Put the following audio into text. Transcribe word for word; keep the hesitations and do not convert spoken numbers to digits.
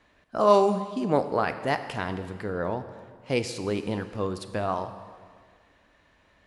"Oh, he won't like that kind of a girl," hastily interposed Belle.